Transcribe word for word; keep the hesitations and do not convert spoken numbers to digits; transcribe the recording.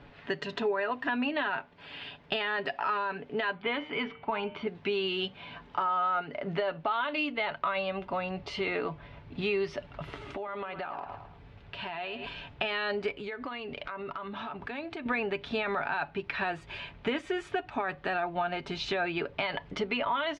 the tutorial coming up. And um, now this is going to be um, the body that I am going to use for my doll. Okay, and you're going, I'm, I'm, I'm going to bring the camera up because this is the part that I wanted to show you. And to be honest